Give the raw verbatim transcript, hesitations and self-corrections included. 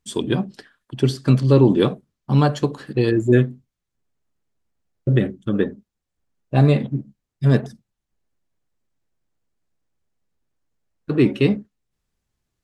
oluyor. Bu tür sıkıntılar oluyor. Ama çok e, ze- tabii tabii. Yani evet, tabii ki.